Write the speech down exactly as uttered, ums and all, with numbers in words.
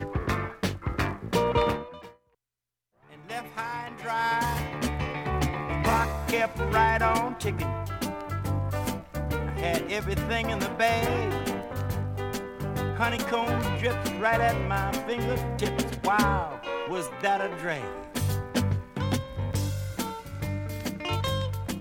And left high and dry, clock kept right on ticking. I had everything in the bag. Honeycomb dripped right at my fingertips. Wow, was that a drag?